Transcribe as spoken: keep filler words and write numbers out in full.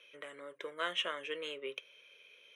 Kwenda notunga nshanju n'ibiri.